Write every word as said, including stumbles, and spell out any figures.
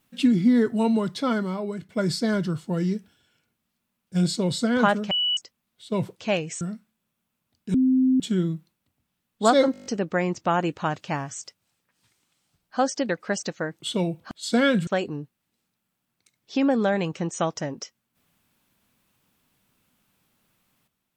let you hear it one more time. I always play Sandra for you. And so Sandra, podcast. So case to welcome say, to the Brains Body Podcast, hosted by Christopher. So Sandra Slayton, human learning consultant.